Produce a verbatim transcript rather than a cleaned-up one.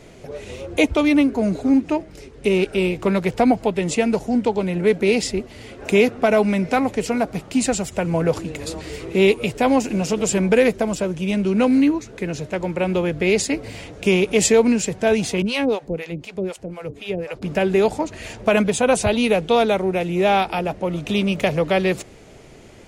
Esto viene en conjunto eh, eh, con lo que estamos potenciando junto con el B P S, que es para aumentar lo que son las pesquisas oftalmológicas. Eh, estamos, nosotros en breve estamos adquiriendo un ómnibus que nos está comprando B P S, que ese ómnibus está diseñado por el equipo de oftalmología del Hospital de Ojos para empezar a salir a toda la ruralidad, a las policlínicas locales